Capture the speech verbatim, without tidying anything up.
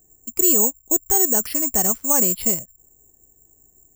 દીકરીઓ ઉત્તર દક્ષિણ તરફ વળે છે.